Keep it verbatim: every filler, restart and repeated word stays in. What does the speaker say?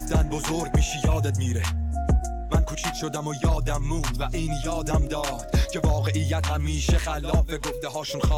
زن بزرگ میشی یادت میره. من کوچیک شدم و یادم موند و این یادم داد که واقعیت همیشه خلاف گفته هاشون.